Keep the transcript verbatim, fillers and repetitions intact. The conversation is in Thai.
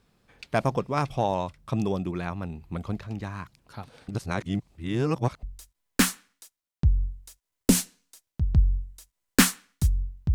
แต่ปรากฏว่าพอคำนวณดูแล้วมันมันค่อนข้างยากลักษณะอิมพีแล้วว่า